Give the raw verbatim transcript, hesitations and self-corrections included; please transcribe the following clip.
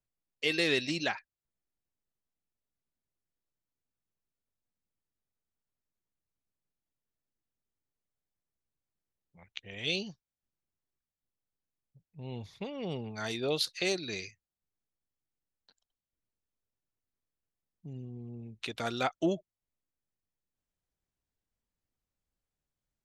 L de lila. Ok. Uh-huh. Hay dos L. Mm, ¿qué tal la U?